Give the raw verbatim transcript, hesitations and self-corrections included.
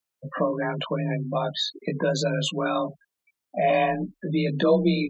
program, twenty-nine bucks. It does that as well. And the Adobe